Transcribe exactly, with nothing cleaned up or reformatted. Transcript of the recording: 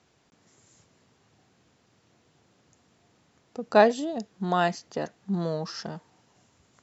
покажи мастер муши